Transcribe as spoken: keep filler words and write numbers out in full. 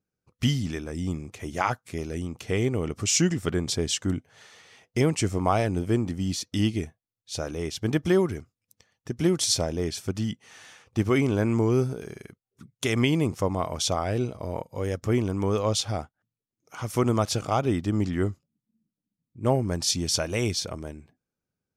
bil, eller i en kajak, eller i en kano, eller på cykel for den sags skyld. Eventyr for mig er nødvendigvis ikke sejlads, men det blev det. Det blev til sejlads, fordi det på en eller anden måde øh, gav mening for mig at sejle, og, og jeg på en eller anden måde også har, har fundet mig til rette i det miljø. Når man siger sejlads, og man